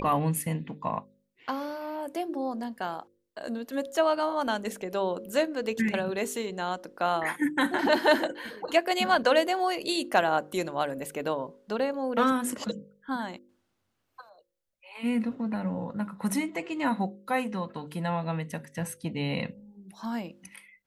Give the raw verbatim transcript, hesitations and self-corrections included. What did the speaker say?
か温泉とか。あーでもなんかあのめっちゃわがままなんですけど、全部できたらはい。嬉しいなとか逆にまあどれでもいいからっていうのもあるんですけど、どれも嬉しいああ、そっか。です。はい。えー、どこだろう。なんか個人的には北海道と沖縄がめちゃくちゃ好きで、うんはい。